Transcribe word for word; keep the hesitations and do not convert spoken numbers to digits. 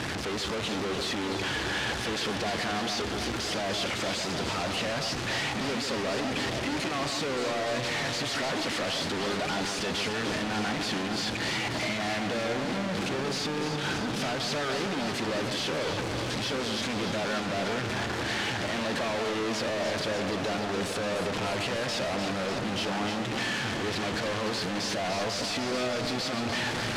Facebook, you go to facebook.com slash Fresh is the podcast. You give us a like. And you can also uh, subscribe to Fresh is the Word on Stitcher and on iTunes. And uh, give us a five-star rating if you like the show. The show's just going to get better and better. And like always, uh, after I get done with uh, the podcast, I'm going to be joined with my co-host, Miz Styles, to uh, do some